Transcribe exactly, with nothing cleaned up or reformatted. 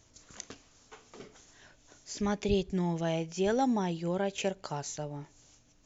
смотреть новое дело майора черкасова